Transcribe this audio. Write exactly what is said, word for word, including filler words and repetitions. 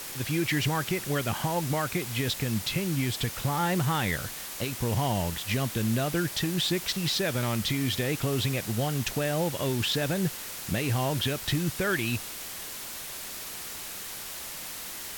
The futures market, where the hog market just continues to climb higher. April hogs jumped another two sixty-seven on Tuesday, closing at one twelve oh seven. May hogs up two thirty.